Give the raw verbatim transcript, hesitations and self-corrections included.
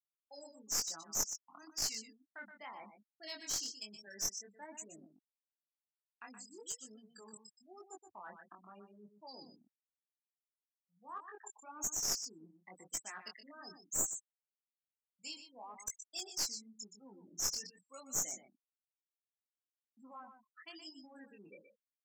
Olden stumps onto her bed whenever she enters the bedroom. I usually go through the park on my way home, walk across the street at the traffic lights. They walked into the room and stood frozen. You are highly motivated.